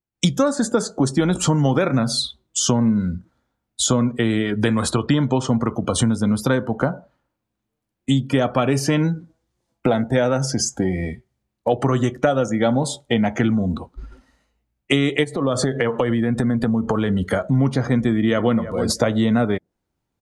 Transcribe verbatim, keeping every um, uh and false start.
Y todas estas cuestiones son modernas, son, son eh, de nuestro tiempo, son preocupaciones de nuestra época y que aparecen planteadas este, o proyectadas, digamos, en aquel mundo. Eh, esto lo hace eh, evidentemente muy polémica. Mucha gente diría, bueno, pues está llena de